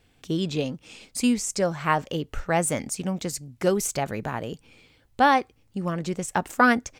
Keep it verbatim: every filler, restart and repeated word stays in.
engaging, so you still have a presence. You don't just ghost everybody, but you want to do this up front